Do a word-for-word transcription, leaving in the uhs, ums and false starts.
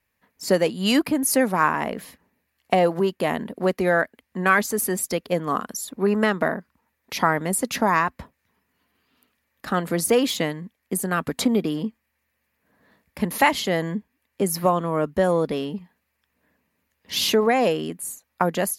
so that you can survive a weekend with your narcissistic in-laws. Remember, charm is a trap. Conversation is an opportunity. Confession is vulnerability. Charades are just